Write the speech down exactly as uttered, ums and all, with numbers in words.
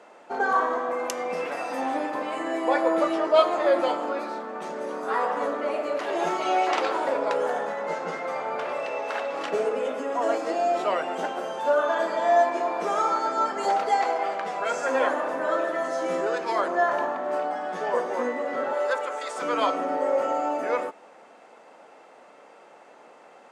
Michael, put your left hand up, please. I can make it. Oh, like this? Sorry. Press it here. Really hard. More, more. Lift a piece of it up.